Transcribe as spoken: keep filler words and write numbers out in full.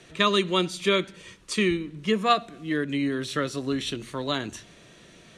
Kelly once joked to give up your New Year's resolution for Lent.